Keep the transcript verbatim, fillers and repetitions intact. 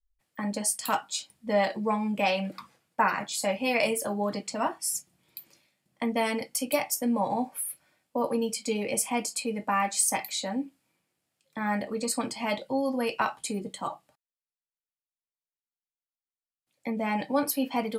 and just touch the wrong game badge. So here it is awarded to us. And then to get the morph, what we need to do is head to the badge section, and we just want to head all the way up to the top. And then once we've headed